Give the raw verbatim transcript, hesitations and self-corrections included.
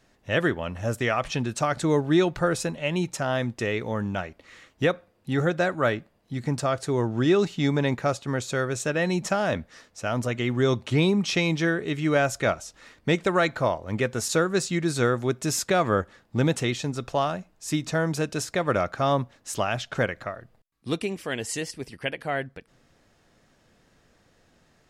Everyone has the option to talk to a real person anytime, day or night. Yep, you heard that right. You can talk to a real human in customer service at any time. Sounds like a real game changer if you ask us. Make the right call and get the service you deserve with Discover. Limitations apply. See terms at discover.com slash credit card. Looking for an assist with your credit card, but